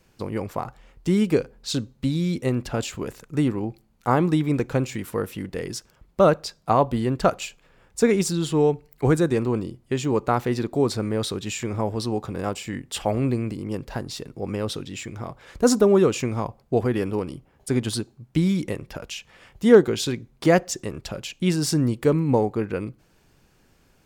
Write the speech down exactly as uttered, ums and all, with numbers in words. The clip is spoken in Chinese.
种用法。第一个是 be in touch with， 例如 I'm leaving the country for a few days, but I'll be in touch。 这个意思是说我会再联络你，也许我搭飞机的过程没有手机讯号，或是我可能要去丛林里面探险，我没有手机讯号，但是等我有讯号我会联络你，这个就是 be in touch。 第二个是 get in touch， 意思是你跟某个人